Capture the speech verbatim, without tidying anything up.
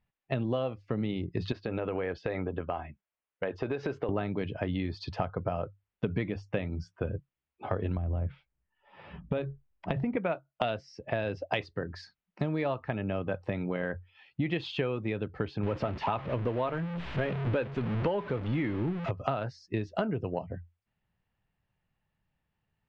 And love, for me, is just another way of saying the divine, right? So this is the language I use to talk about the biggest things that are in my life. But I think about us as icebergs. And we all kind of know that thing where you just show the other person what's on top of the water, right? But the bulk of you, of us, is under the water.